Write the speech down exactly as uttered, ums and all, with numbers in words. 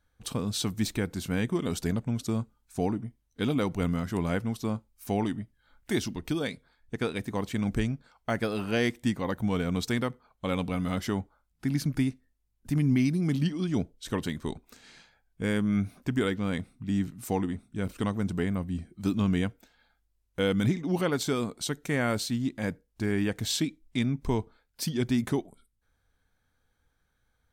optræde, så vi skal desværre ikke ud og lave stand-up nogen steder, forløbig, eller lave Brian Mørk Show live nogen steder, forløbig. Det er jeg super ked af. Jeg gad rigtig godt at tjene nogle penge, og jeg gad rigtig godt at komme ud og lave noget stand-up, og lave noget Brian Mørk Show. Det er ligesom det. Det er min mening med livet jo, skal du tænke på. Øhm, det bliver der ikke noget af, lige forløbig. Jeg skal nok vende tilbage, når vi ved noget mere. Øh, men helt urelateret, så kan jeg sige, at øh, jeg kan se inde på tier punktum d k,